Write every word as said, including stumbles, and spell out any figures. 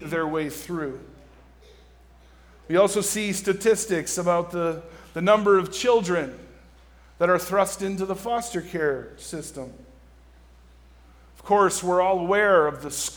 their way through. We also see statistics about the, the number of children that are thrust into the foster care system. Of course, we're all aware of the